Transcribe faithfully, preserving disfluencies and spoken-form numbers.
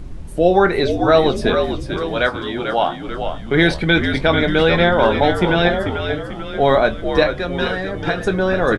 Forward is relative, relative to whatever you want. Who here is committed to becoming a millionaire or a multi-millionaire or a decamillionaire, pentamillionaire or a